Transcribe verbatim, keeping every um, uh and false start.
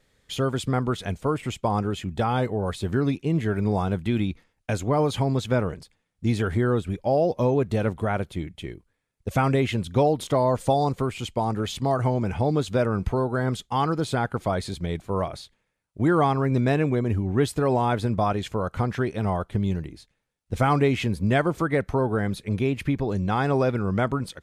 service members, and first responders who die or are severely injured in the line of duty, as well as homeless veterans. These are heroes we all owe a debt of gratitude to. The Foundation's Gold Star, Fallen First Responders, Smart Home, and Homeless Veteran programs honor the sacrifices made for us. We're honoring the men and women who risk their lives and bodies for our country and our communities. The Foundation's Never Forget programs engage people in nine eleven remembrance